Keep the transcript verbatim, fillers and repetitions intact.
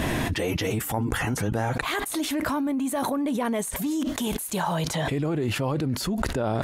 J J vom Prenzlberg. Herzlich willkommen in dieser Runde, Jannis. Wie geht's dir heute? Hey Leute, ich war heute im Zug, da